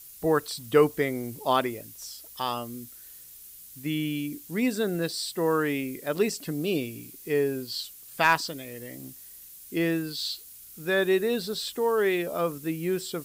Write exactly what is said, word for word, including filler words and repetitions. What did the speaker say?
sports doping audience. Um, the reason this story, at least to me, is fascinating is that it is a story of the use of